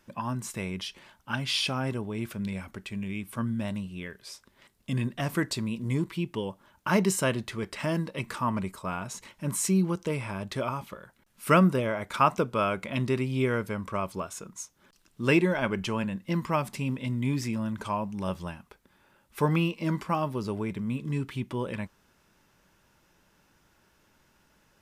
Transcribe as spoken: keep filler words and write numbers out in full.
on stage, I shied away from the opportunity for many years. In an effort to meet new people, I decided to attend a comedy class and see what they had to offer. From there, I caught the bug and did a year of improv lessons. Later, I would join an improv team in New Zealand called Love Lamp. For me, improv was a way to meet new people in a